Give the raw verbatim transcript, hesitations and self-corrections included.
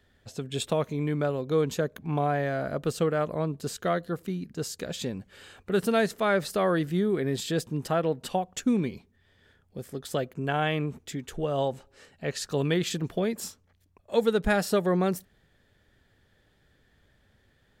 Of just talking new metal, go and check my uh, episode out on discography discussion. But it's a nice five-star review, and it's just entitled Talk to Me, with looks like nine to twelve exclamation points. Over the past several months,